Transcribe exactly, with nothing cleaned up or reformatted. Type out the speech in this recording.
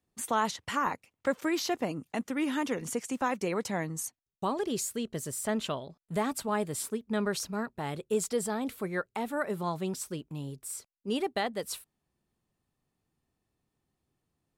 slash pack for free shipping and three sixty-five day returns. Quality sleep is essential. That's why the Sleep Number Smart Bed is designed for your ever-evolving sleep needs. Need a bed that's